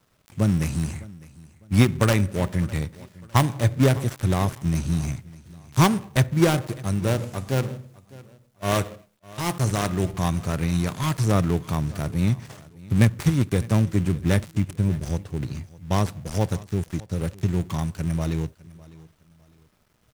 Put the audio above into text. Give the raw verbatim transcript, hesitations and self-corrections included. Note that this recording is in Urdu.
بند نہیں ہے. یہ بڑا امپورٹنٹ ہے. ہم ایف بی آر کے خلاف نہیں ہیں. ہم ایف بی آر کے اندر اگر سات ہزار لوگ کام کر رہے ہیں یا آٹھ ہزار لوگ کام کر رہے ہیں تو میں پھر یہ کہتا ہوں کہ جو بلیک شیپس ہیں وہ بہت تھوڑی ہیں. بعض بہت اچھے آفیسر اچھے لوگ کام کرنے والے ہوتے ہیں